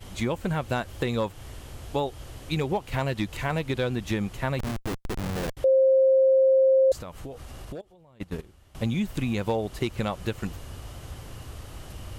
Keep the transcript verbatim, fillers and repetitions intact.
do you often have that thing of, well, you know, what can I do? Can I go down the gym? Can I use the stuff? What what will I do? And you three have all taken up different